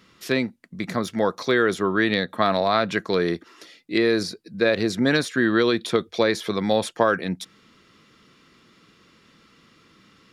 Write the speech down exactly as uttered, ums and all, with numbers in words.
think becomes more clear as we're reading it chronologically is that his ministry really took place for the most part in